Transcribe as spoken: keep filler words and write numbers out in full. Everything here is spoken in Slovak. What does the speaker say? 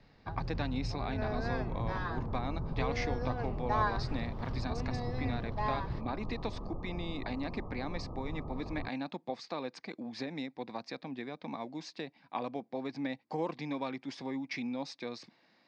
A teda niesla aj názov Urbán. Ďalšou takou bola vlastne partizánska skupina Repta. Mali tieto skupiny aj nejaké priame spojenie, povedzme, aj na to povstalecké územie po dvadsiatom deviatom auguste? Alebo povedzme, koordinovali tú svoju činnosť?